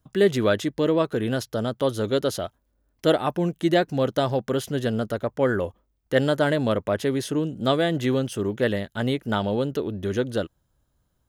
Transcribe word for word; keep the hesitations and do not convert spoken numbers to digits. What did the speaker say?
आपल्या जिवाची पर्वा करिनासतना तो जगत आसा, तर आपूण कित्याक मरतां हो प्रस्न जेन्ना ताका पडलो, तेन्ना ताणें मरपाचें विसरून नव्यान जीवन सुरू केलें आनी एक नामवंत उद्द्योजक जालो.